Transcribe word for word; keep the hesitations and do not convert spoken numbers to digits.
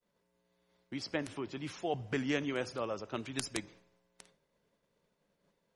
We spend virtually four billion U S dollars, a country this big,